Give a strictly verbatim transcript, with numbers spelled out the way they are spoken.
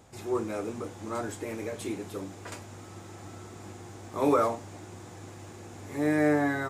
It's more than nothing, but when I understand they got cheated, so oh well. Yeah.